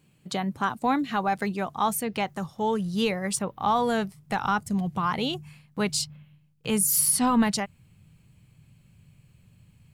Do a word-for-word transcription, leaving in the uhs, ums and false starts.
Gen platform. However, you'll also get the whole year, so all of the optimal body, which is so much